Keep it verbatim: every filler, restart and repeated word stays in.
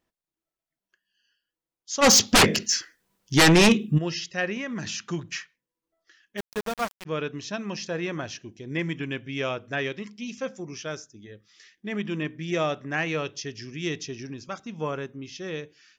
ساسپکت یعنی مشتری مشکوک. ابتدا وقتی وارد میشن مشتری مشکوکه، نمیدونه بیاد نیاد. این قیف فروش است دیگه، نمیدونه بیاد نیاد، چجوریه چجوری نیست. وقتی وارد میشه